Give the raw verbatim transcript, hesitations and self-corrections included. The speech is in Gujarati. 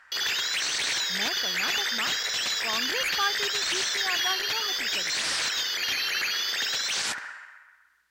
મેં કર્ણાટકમાં કોંગ્રેસ પાર્ટીની જીતની આગાહી નહોતી કરી.